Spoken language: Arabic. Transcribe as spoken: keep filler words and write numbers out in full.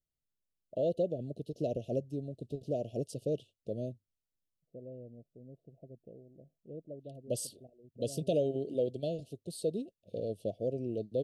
اه طبعا ممكن تطلع الرحلات دي، وممكن تطلع رحلات سفاري كمان. سلام يا اسطى، نفس الحاجات دي والله، يا ريت لو دهب يا اسطى بس بالله عليك يا بس انت لهوي. لو لو دماغك في القصه دي، آه، في حوار الدايفنج